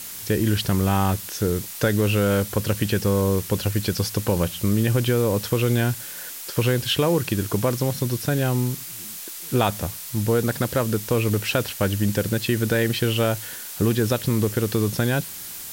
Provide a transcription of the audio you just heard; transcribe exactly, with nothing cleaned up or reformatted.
iluś tam lat, tego, że potraficie to, potraficie to stopować. No, mi nie chodzi o, o tworzenie, tworzenie też laurki, tylko bardzo mocno doceniam lata, bo jednak naprawdę to, żeby przetrwać w internecie i wydaje mi się, że ludzie zaczną dopiero to doceniać,